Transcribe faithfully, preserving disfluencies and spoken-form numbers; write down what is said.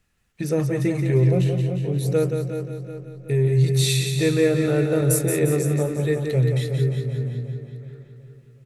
Bir zahmete gidiyorlar. O yüzden e, hiç demeyenlerdense en azından bir ret gelmişti.